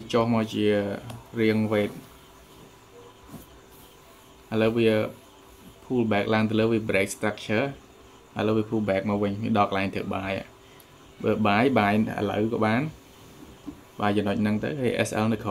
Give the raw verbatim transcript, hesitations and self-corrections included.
cho mọi gì riêng về I love you pull back line to love break structure I love you pull back mà mình đọc lại từ bài bữa bài bài lại của bán bài giờ nói năng tới S L